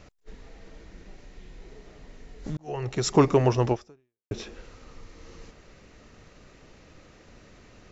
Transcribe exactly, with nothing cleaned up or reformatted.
гонки сколько можно повторять?